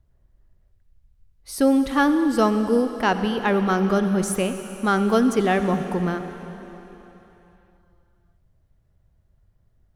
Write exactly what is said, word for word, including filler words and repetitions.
চুংথাং, জংগু, কাবি আৰু মাংগন হৈছে মাংগন জিলাৰ মহকুমা।